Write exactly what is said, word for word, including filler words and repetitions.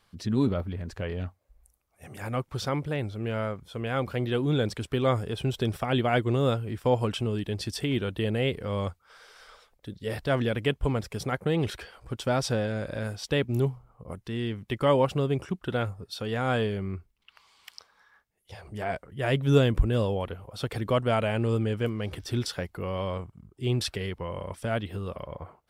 til nu i hvert fald i hans karriere? Jamen, jeg er nok på samme plan, som jeg, som jeg er omkring de der udenlandske spillere. Jeg synes, det er en farlig vej at gå ned af i forhold til noget identitet og D N A, og det, ja, der vil jeg da gætte på, at man skal snakke noget engelsk på tværs af, af staben nu, og det, det gør jo også noget ved en klub, det der. Så jeg, øh, jeg, jeg er ikke videre imponeret over det, og så kan det godt være, at der er noget med, hvem man kan tiltrække, og egenskaber og færdigheder, og